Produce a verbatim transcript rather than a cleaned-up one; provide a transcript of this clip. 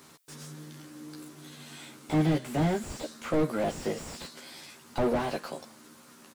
An advanced progressist, a radical.